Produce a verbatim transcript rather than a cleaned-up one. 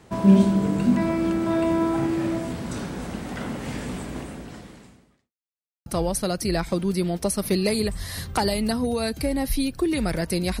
تواصلت إلى حدود منتصف الليل. قال إنه كان في كل مرة يحدث